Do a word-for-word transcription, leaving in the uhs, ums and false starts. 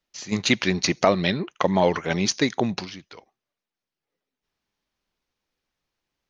Distingí principalment com a organista i compositor.